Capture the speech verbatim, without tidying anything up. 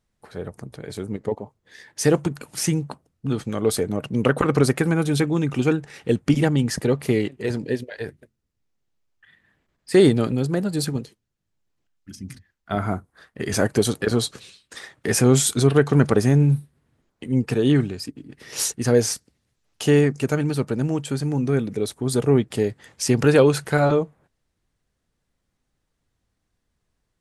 Cero punto, eso es muy poco. cero punto cinco, uf, no lo sé, no, no recuerdo, pero sé que es menos de un segundo. Incluso el, el Pyraminx creo que es, es- eh, sí, no, no es menos de un segundo. Es increíble. Ajá, exacto, esos, esos, esos, esos récords me parecen increíbles. Y, y sabes que, que también me sorprende mucho ese mundo de, de los cubos de Rubik, que siempre se ha buscado.